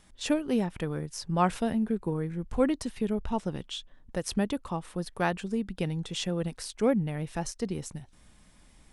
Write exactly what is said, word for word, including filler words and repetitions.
Shortly afterwards, Marfa and Grigori reported to Fyodor Pavlovich that Smerdjakov was gradually beginning to show an extraordinary fastidiousness.